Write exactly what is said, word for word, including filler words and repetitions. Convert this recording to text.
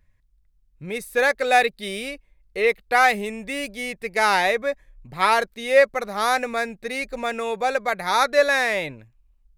मिस्रक लड़की एक टा हिन्दी गीत गाबि भारतीय प्रधानमन्त्रीक मनोबल बढ़ा देलनि।